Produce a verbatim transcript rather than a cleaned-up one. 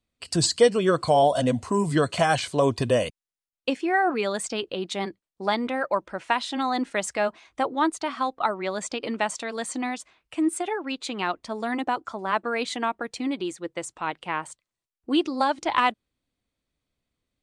to schedule your call and improve your cash flow today. If you're a real estate agent, lender, or professional in Frisco that wants to help our real estate investor listeners, consider reaching out to learn about collaboration opportunities with this podcast. We'd love to add